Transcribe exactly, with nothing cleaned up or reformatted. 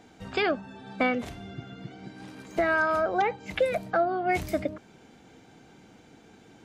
two, then. So let's get over to the